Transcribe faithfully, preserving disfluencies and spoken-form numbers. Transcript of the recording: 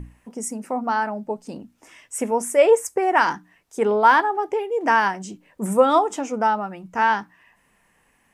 que se informaram um pouquinho. Se você esperar que lá na maternidade vão te ajudar a amamentar,